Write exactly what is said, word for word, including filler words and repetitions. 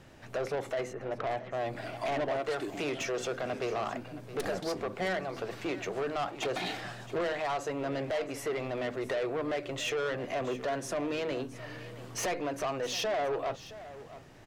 those little faces in the classroom, and what their futures are going to be like. Because we're preparing them for the future. We're not just warehousing them and babysitting them every day. We're making sure, and, and we've done so many segments on this show of